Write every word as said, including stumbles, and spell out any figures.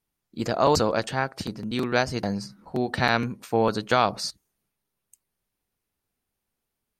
It also attracted new residents who came for the jobs.